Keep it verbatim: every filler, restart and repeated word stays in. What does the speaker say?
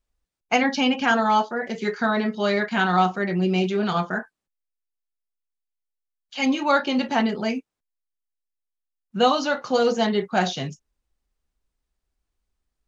Entertain a counteroffer if your current employer counteroffered and we made you an offer. Can you work independently? Those are close-ended questions.